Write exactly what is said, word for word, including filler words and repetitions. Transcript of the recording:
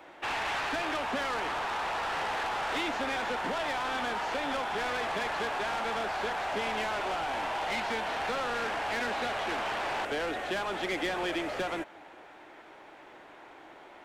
Singletary. Eason has a play on him, and Singletary takes it down to the sixteen-yard line. Eason's third interception. Bears challenging again, leading seven.